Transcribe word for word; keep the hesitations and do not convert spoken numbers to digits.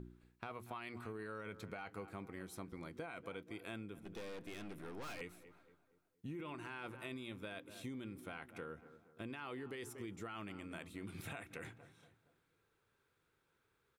have a fine career at a tobacco company or something like that, but at the end of the day, at the end of your life, you don't have any of that human factor, and now you're basically drowning in that human factor.